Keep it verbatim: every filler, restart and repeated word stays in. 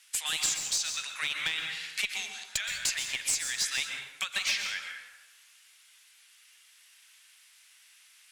Flying saucer, little green men. People don't take it seriously, but they should.